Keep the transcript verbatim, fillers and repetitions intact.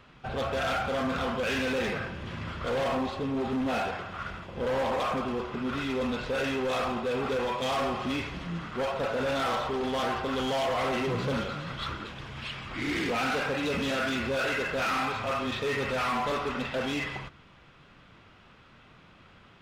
أكثر من أربعين ليلة، رواه مسلم وابن ماجه، ورواه أحمد والترمذي والنسائي وأبو داود، وقالوا فيه وقت لنا رسول الله صلى الله عليه وسلم. وعن زكريا بن أبي زائدة عن مصعب بن شيبة عن طلق بن حبيب